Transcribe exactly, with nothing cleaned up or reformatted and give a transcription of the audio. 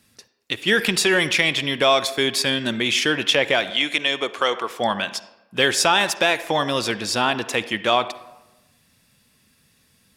If you're considering changing your dog's food soon, then be sure to check out Eukanuba Pro Performance. Their science-backed formulas are designed to take your dog